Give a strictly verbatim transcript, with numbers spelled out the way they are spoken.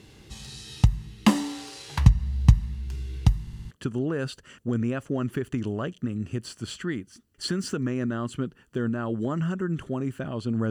To the list when the F one fifty Lightning hits the streets. Since the May announcement, there are now one hundred twenty thousand residents